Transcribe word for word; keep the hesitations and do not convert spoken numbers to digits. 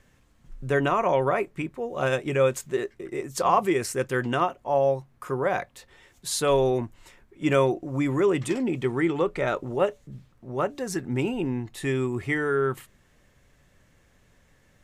they're not all right, people. Uh, you know, it's the, it's obvious that they're not all correct. So, you know, we really do need to relook at what what does it mean to hear